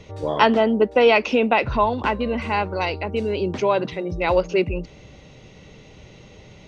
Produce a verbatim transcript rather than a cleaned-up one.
Wow. And then the day I came back home, I didn't have like, I didn't enjoy the Chinese New Year. I was sleeping.